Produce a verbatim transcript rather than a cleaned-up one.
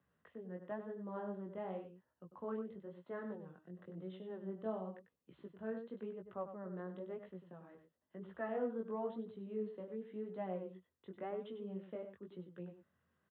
and a dozen miles a day, according to the stamina and condition of the dog, is supposed to be the proper amount of exercise, and scales are brought into use every few days to gauge the effect which is being